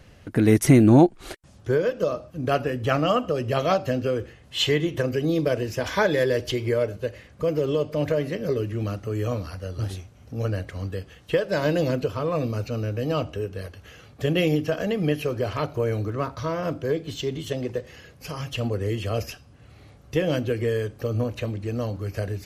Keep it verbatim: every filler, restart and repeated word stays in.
글레체노 베더 나데 자나도 자가 텐저 셰리 텐저 니바레사 할레레 체기어데 건도 로 동사이제로 주마도 요마다로시 원에 정데 제가 아는 한도 할랑 맞잖아 내가 되대 근데 이제 아니 메소가 하고용 그러면 아 배기 셰리 생기대 사 전부 레이셔스 대한 저게 돈노 전부 지나온 거 잘해서